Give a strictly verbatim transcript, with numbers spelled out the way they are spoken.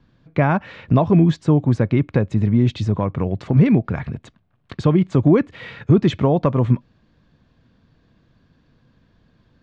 gegeben. Nach dem Auszug aus Ägypten hat es in der Wüste sogar Brot vom Himmel geregnet. So weit, so gut. Heute ist Brot aber auf dem